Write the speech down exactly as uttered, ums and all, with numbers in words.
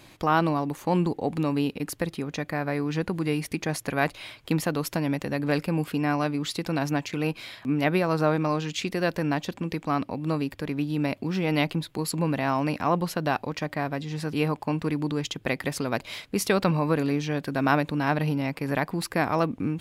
plánu alebo fondu obnovy experti očakávajú, že to bude istý čas trvať, kým sa dostaneme teda k veľkému finále. Vy už ste to naznačili. Mňa by ale zaujímalo, že či teda ten načrtnutý plán obnovy, ktorý vidíme, už je nejakým spôsobom reálny, alebo sa dá očakávať, že sa jeho kontúry budú ešte prekresľovať. Vy ste o tom hovorili, že teda máme tu návrhy nejaké z Rakúska, ale